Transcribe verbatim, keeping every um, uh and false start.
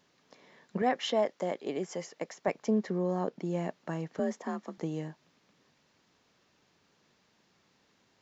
grab shared that IT is expecting to roll out the app by first half of the year